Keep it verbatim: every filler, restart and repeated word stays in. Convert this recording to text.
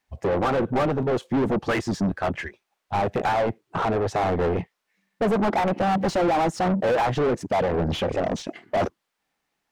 for one of one of the most beautiful places in the country. I I one hundred percent agree. Does it look anything like the show Yellowstone? It actually looks better than the show Yellowstone. But